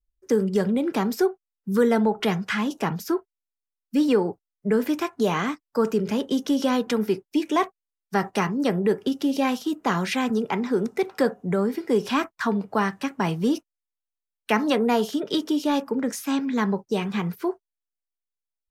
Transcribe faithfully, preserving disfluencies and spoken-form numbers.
tượng dẫn đến cảm xúc vừa là một trạng thái cảm xúc. Ví dụ, đối với tác giả, cô tìm thấy Ikigai trong việc viết lách và cảm nhận được Ikigai khi tạo ra những ảnh hưởng tích cực đối với người khác thông qua các bài viết. Cảm nhận này khiến Ikigai cũng được xem là một dạng hạnh phúc.